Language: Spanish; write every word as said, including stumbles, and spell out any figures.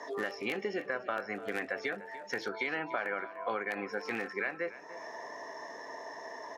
Las siguientes etapas de implementación se sugieren para or- organizaciones grandes